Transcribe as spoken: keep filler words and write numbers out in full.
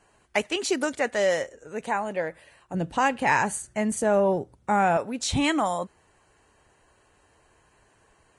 I think she looked at the, the calendar on the podcast. And so uh, we channeled